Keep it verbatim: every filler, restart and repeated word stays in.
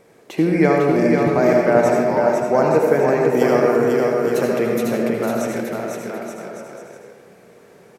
Two young men playing basketball, one defending the other, attempting to make a basket.